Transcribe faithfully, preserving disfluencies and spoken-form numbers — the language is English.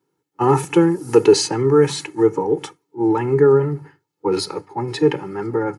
After the Decembrist revolt, Langeron was appointed a member of